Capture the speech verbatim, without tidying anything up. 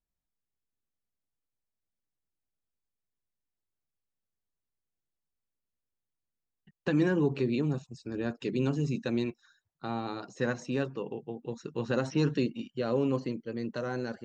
También algo que vi, una funcionalidad que vi, no sé si también ah, será cierto o, o- o se- o será cierto y, y- y aún no se implementará en la